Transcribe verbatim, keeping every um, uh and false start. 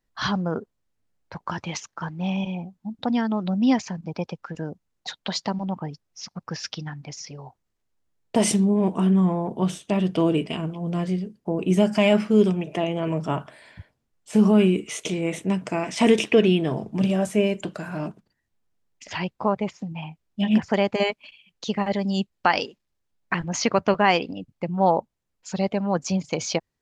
ハムとかですかね。本当にあの飲み屋さんで出てくるちょっとしたものがすごく好きなんですよ。私も、あの、おっしゃる通りで、あの、同じ、こう、居酒屋フードみたいなのが、すごい好きです。なんか、シャルキュトリーの盛り合わせとか、最高ですね。なんかね、それで気軽に一杯、あの仕事帰りに行ってもう、それでもう人生幸